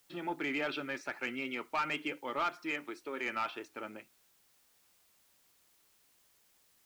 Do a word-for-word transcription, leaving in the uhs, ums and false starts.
по-прежнему привержены сохранению памяти о рабстве в истории нашей страны.